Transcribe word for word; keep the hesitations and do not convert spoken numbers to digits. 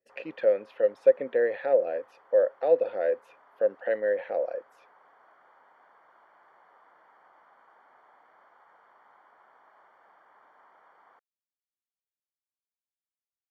ketones from secondary halides or aldehydes from primary halides.